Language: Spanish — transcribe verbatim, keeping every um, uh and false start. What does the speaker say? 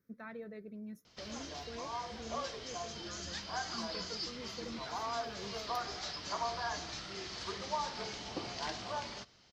comentario de Green Stone fue bien criticado, aunque pocos hicieron caso a la vista.